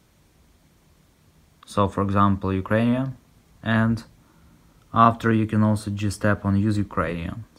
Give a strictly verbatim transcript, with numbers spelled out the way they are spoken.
So for example, Ukrainian, and after you can also just tap on use Ukrainian.